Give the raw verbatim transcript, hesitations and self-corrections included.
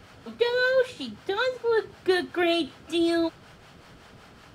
Though she does look a great deal